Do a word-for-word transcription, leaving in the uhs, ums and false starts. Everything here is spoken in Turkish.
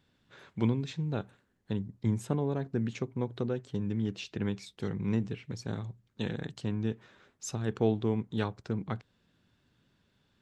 Bunun dışında hani insan olarak da birçok noktada kendimi yetiştirmek istiyorum. Nedir? Mesela e, kendi sahip olduğum, yaptığım